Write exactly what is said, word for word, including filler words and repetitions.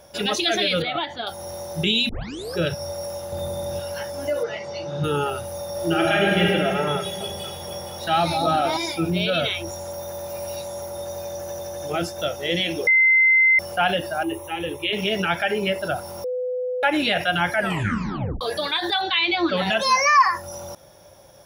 कशी कसं घेतलंय बा असं डीप कर आतमध्ये ओढायचंय हां नाकाने घेत राहा शाबास सुंदर मस्त व्हेरी गुड चालेल चालेल चालेल घे घे नाकाने घेत राहा नाकाने घे आता नाकाने तोंडात जाऊन काय नाही होणार